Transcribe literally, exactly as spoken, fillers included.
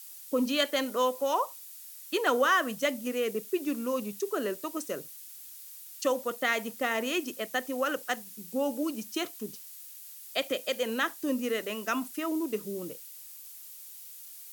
ko njiyaten ɗo ko ina waawi jaggireede pijirlooji cukalel tokosel cowpotaaji kaareeji e tatiwal ɓaddi goobuuji ceertude ete eɗen nattondire ɗe ngam fewnude huunde